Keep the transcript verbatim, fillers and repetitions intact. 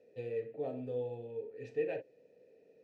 eh, cuando estén